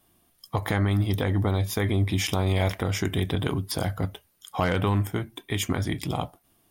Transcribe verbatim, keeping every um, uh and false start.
A kemény hidegben egy szegény kislány járta a sötétedő utcákat, hajadon főtt és mezítláb.